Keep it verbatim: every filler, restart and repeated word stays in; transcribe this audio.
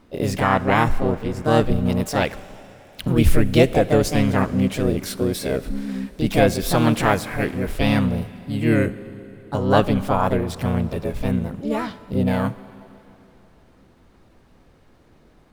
is God wrathful if he's loving? And it's like, we forget that those things aren't mutually exclusive. Because if someone tries to hurt your family, you're a loving father is going to defend them. Yeah. You know?